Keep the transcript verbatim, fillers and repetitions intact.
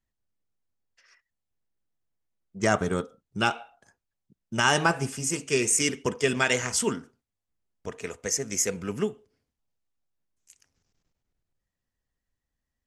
Ya, pero na- nada es más difícil que decir por qué el mar es azul. Porque los peces dicen blue blue.